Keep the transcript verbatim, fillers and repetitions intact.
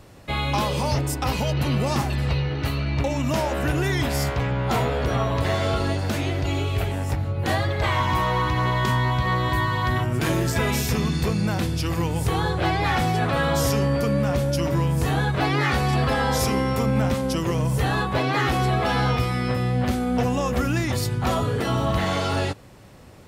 Our hearts are open wide. Oh Lord, release. Oh Lord, release the land. There's a supernatural, supernatural, supernatural, supernatural, supernatural, supernatural. Oh Lord, release. Oh Lord.